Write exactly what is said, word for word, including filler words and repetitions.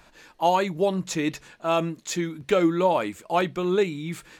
I wanted um, to go live. I believe